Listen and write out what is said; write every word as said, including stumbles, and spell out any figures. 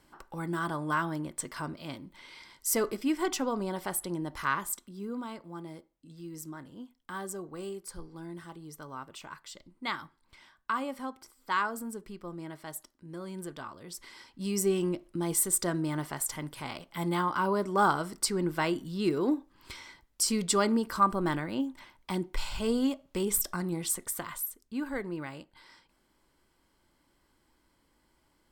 or not allowing it to come in. So if you've had trouble manifesting in the past, you might want to use money as a way to learn how to use the law of attraction. Now, I have helped thousands of people manifest millions of dollars using my system Manifest ten K. And now I would love to invite you to join me complimentary and pay based on your success. You heard me right.